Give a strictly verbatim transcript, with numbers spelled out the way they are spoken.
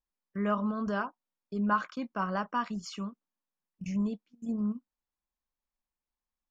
Leur mandat est marqué par l'apparition d'une épidémie.